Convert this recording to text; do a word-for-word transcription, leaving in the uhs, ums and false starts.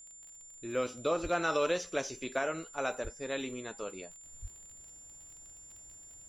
Los dos ganadores clasificaron a la tercera eliminatoria.